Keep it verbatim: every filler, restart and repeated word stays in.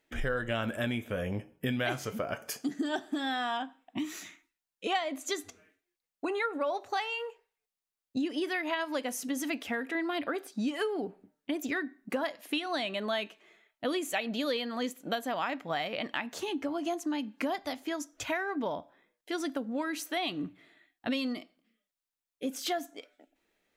Paragon anything in Mass Effect. Yeah, it's just when you're role playing, you either have like a specific character in mind or it's you and it's your gut feeling. And like, at least ideally, and at least that's how I play. And I can't go against my gut. That feels terrible. It feels like the worst thing. I mean, it's just,